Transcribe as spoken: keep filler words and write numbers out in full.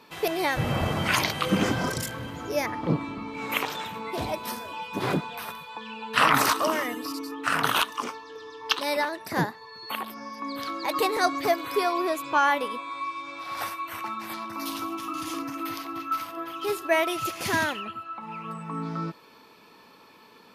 Pin him. Yeah. Pick. Orange. Nedonka. I can help him heal his body. He's ready to come.